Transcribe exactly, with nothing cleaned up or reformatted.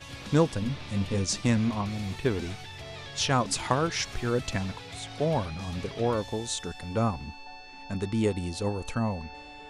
Milton, in his Hymn on the Nativity, shouts harsh puritanical scorn on the oracles stricken dumb, and the deities overthrown,